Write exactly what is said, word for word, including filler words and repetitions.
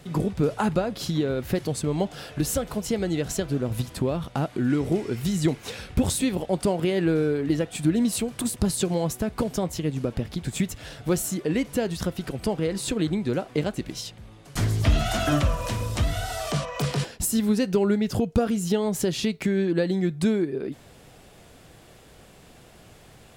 Groupe ABBA qui euh, fête en ce moment le cinquantième anniversaire de leur victoire à l'Eurovision. Pour suivre en temps réel euh, les actus de l'émission, tout se passe sur mon Insta, Quentin-Perky. Tout de suite, voici l'état du trafic en temps réel sur les lignes de la R A T P. Si vous êtes dans le métro parisien, sachez que la ligne deux... Euh,